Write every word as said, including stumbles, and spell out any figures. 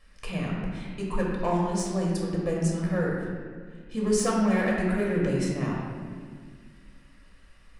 Camp equipped all his slates with the Benson curve. He was somewhere at the crater base now.